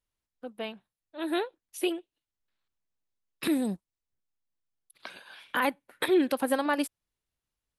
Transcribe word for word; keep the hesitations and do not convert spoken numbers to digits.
Tudo bem. Uhum, sim. Ai, tô fazendo uma lista.